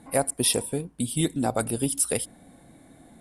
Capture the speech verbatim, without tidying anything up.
Erzbischöfe behielten aber Gerichtsrechte.